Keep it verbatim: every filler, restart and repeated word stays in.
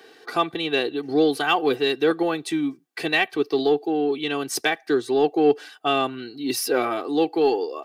company that rolls out with it, they're going to connect with the local, you know, inspectors, local, um, uh, local